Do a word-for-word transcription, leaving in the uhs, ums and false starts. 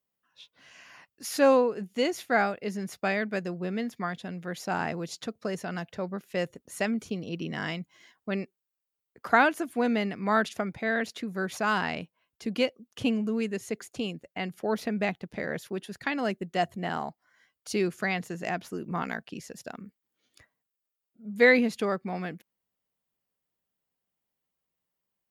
So, this route is inspired by the Women's March on Versailles, which took place on October fifth, seventeen eighty-nine, when crowds of women marched from Paris to Versailles to get King Louis the sixteenth and force him back to Paris, which was kind of like the death knell to France's absolute monarchy system. Very historic moment.